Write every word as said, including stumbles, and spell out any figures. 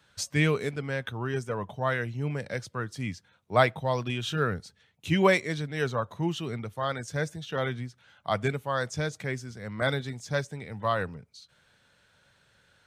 still in-demand careers that require human expertise, like quality assurance. Q A engineers are crucial in defining testing strategies, identifying test cases, and managing testing environments.